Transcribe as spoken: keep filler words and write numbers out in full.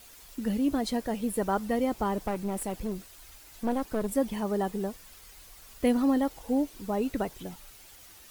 घरी माझ्या काही जबाबदाऱ्या पार पाडण्यासाठी मला कर्ज घ्यावं लागलं तेव्हा मला खूप वाईट वाटलं.